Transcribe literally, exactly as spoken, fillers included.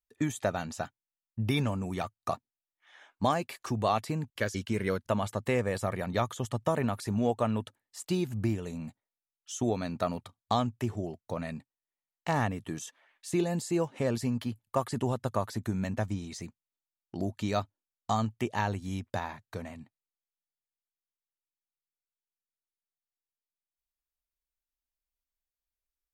ystävänsä, Dino-nujakka. Mike Kubatin käsikirjoittamasta T V-sarjan jaksosta tarinaksi muokannut Steve Billing, suomentanut Antti Hulkkonen. Äänitys Silensio Helsinki kaksituhattakaksikymmentäviisi. Lukija Antti L J Pääkkönen.